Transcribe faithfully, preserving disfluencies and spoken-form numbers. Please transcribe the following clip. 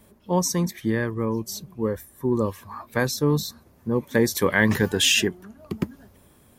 All Saint-Pierre roads were full of vessels, no place to anchor the ship.